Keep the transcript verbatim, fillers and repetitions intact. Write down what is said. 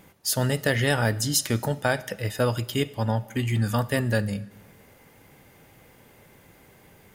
Son étagère à disques compacts est fabriquée pendant plus d'une vingtaine d'années.